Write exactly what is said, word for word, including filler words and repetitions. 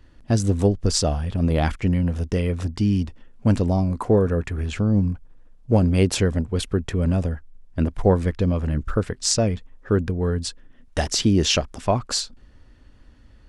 As the Vulpecide, on the afternoon of the day of the deed, went along the corridor to his room, one maidservant whispered to another, and the poor victim of an imperfect sight heard the words, "That's he as shot the fox."